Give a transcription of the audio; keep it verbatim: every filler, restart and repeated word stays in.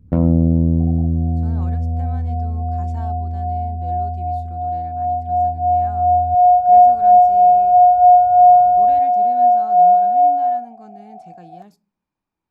저는 어렸을 때만 해도 가사보다는 멜로디 위주로 노래를 많이 들었었는데요. 그래서 그런지 어, 노래를 들으면서 눈물을 흘린다라는 거는 제가 이해할 수